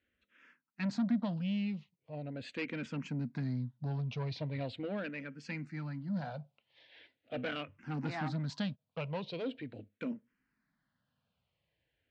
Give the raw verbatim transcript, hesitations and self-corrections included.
And some people leave on a mistaken assumption that they will enjoy something else more, and they have the same feeling you had about how this yeah. was a mistake. But most of those people don't.